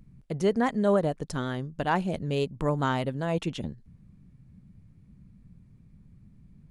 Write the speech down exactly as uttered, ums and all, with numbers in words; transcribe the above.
I did not know it at the time, but I had made bromide of nitrogen.